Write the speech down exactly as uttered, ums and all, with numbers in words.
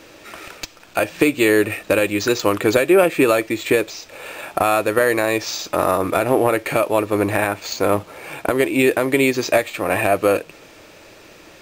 I figured that I'd use this one because I do actually like these chips. Uh, they're very nice. Um, I don't want to cut one of them in half, so I'm gonna use, I'm gonna use this extra one I have, but